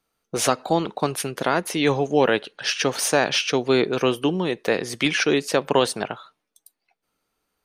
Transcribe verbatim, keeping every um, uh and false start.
Закон концентрації говорить, що все, що ви роздумуєте, збільшується в розмірах.